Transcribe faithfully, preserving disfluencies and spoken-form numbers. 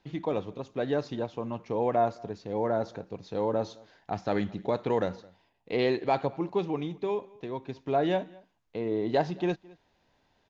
México, las otras playas sí ya son ocho horas, trece horas, catorce horas, hasta veinticuatro horas. El Acapulco es bonito, te digo que es playa. Eh, ya si quieres